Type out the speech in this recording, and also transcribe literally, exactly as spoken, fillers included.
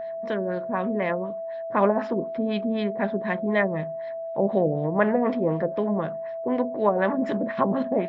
เจอคราวที่แล้ว คราวล่าสุดที่ ที่ครั้งสุดท้ายที่นั่งอะ โอ้โฮ มานั่งเถียงกับตุ้มอะ ตุ้มก็กลัวแล้วมันจะมาทำ อะไร